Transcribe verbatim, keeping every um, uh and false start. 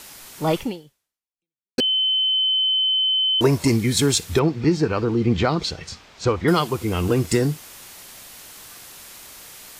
Like me. LinkedIn users don't visit other leading job sites. So if you're not looking on LinkedIn,